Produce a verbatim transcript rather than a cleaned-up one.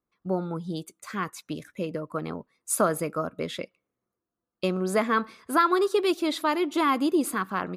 با محیط تطبیق پیدا کنه و سازگار بشه. امروزه هم زمانی که به کشور جدیدی سفر